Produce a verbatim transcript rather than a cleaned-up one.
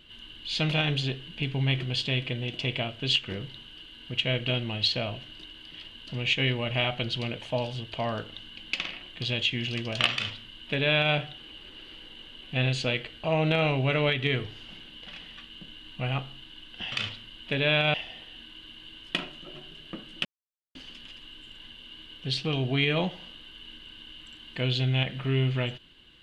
Sometimes it, people make a mistake and they take out this screw, which I've done myself. I'm going to show you what happens when it falls apart, because that's usually what happens. Ta-da! And it's like, oh no, what do I do? Well, ta-da! This little wheel goes in that groove right there.